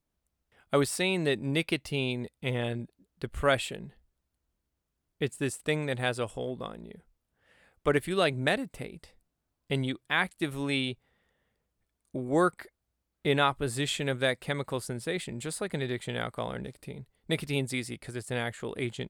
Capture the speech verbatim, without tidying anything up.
I was saying that nicotine and depression, it's this thing that has a hold on you. But if you like meditate and you actively work in opposition of that chemical sensation, just like an addiction to alcohol or nicotine. Nicotine's easy because it's an actual agent